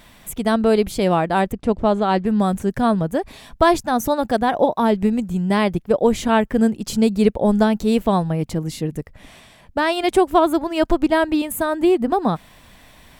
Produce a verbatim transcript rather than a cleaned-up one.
Eskiden böyle bir şey vardı. Artık çok fazla albüm mantığı kalmadı. Baştan sona kadar o albümü dinlerdik ve o şarkının içine girip ondan keyif almaya çalışırdık. Ben yine çok fazla bunu yapabilen bir insan değildim ama